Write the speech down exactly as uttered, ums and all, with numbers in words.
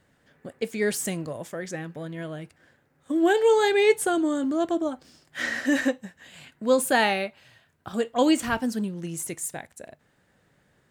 if you're single, for example, and you're like, when will I meet someone? Blah, blah, blah. We'll say, oh, it always happens when you least expect it.